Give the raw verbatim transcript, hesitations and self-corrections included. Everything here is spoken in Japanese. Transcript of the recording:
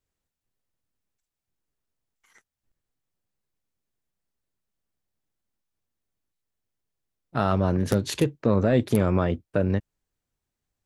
ああ、まあね、そのチケットの代金はまあ一旦ね。